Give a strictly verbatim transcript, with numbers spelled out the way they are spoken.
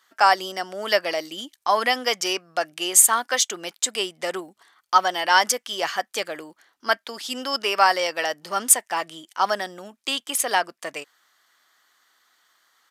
ಕಾಲೀನ ಮೂಲಗಳಲ್ಲಿ ಔರಂಗಜೇಬ್ ಬಗ್ಗೆ ಸಾಕಷ್ಟು ಮೆಚ್ಚುಗೆ ಇದ್ದರೂ ಅವನ ರಾಜಕೀಯ ಹತ್ಯೆಗಳು ಮತ್ತು ಹಿಂದೂ ದೇವಾಲಯಗಳ ಧ್ವಂಸಕ್ಕಾಗಿ ಅವನನ್ನು ಟೀಕಿಸಲಾಗುತ್ತದೆ.